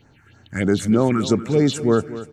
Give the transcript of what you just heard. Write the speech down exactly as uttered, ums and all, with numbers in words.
and is known as a place where